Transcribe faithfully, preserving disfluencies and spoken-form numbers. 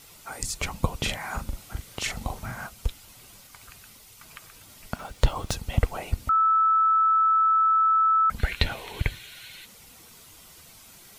Oh, it's Jungle Jam, a jungle map. Uh, Toad's Midway. By Toad.